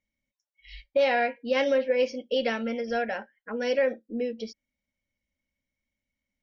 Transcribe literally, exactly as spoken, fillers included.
There, Yen was raised in Ada, Minnesota, and later moved to